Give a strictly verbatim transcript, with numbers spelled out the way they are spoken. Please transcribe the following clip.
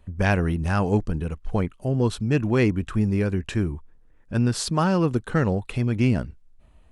Battery now opened at a point almost midway between the other two, and the smile of the colonel came again.